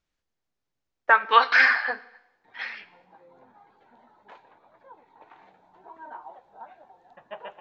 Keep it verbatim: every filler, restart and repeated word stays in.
Tampoco.